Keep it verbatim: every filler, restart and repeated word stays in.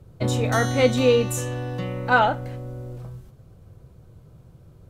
And she arpeggiates up.